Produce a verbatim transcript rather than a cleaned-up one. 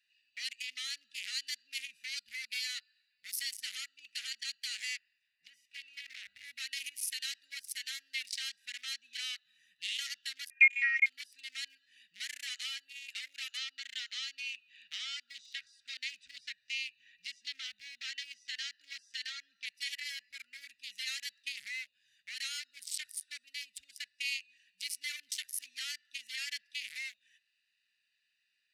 और ईमान की हालत में ही फौत हो गया, उसे सहाबी कहा जाता है, जिसके लिए महबूब अलैहिस्सलातु वस्सलाम ने इरशाद फरमा दिया, ला तमस्सु मुस्लिमन मर्रानी और आमर्रानी, आग उस शख्स को नहीं छू सकती जिसने महबूब अलैहिस्सलातु वस्सलाम के चेहरे पर नूर की ज़ियारत की हो, और आग उस शख्स को भी नहीं छू सकती जिसने उन शख्सियात की ज़ियारत की हो